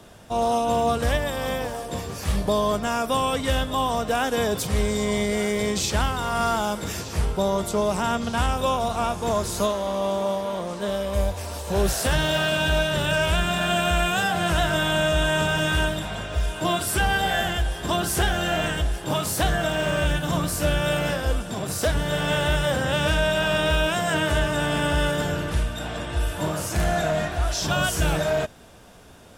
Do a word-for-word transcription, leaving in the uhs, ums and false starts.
با نوای مادرت میشم، با تو هم نوا عباساله حسین حسین حسین حسین حسین حسین حسین